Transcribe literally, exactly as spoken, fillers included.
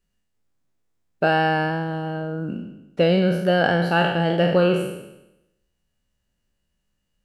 ف تمرين النص ده انا مش عارفة هل ده كويس